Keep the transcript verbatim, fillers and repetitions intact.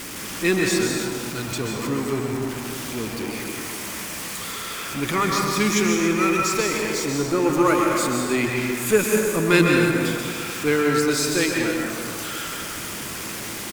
innocent until proven guilty. In the Constitution of the United States, in the Bill of Rights, in the Fifth Amendment, there is this statement: